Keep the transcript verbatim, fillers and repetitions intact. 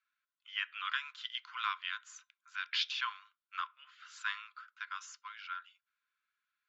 Jednoręki i kulawiec ze czcią na ów sęk teraz spojrzeli.